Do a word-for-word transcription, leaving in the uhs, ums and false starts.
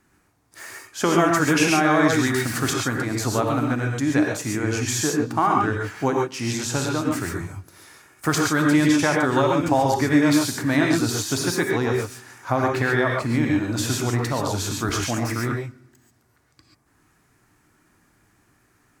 So in our tradition, I always read from First Corinthians eleven. I'm going to do that to you as you sit and ponder what Jesus has done for you. First Corinthians chapter eleven, Paul's giving us the commands specifically of how to carry out communion. And this is what he tells us in verse twenty-three.